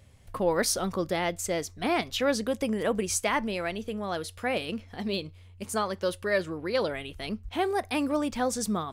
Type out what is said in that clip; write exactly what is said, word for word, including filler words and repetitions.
Of course, Uncle Dad says, "Man, sure is a good thing that nobody stabbed me or anything while I was praying. I mean, it's not like those prayers were real or anything." Hamlet angrily tells his mom,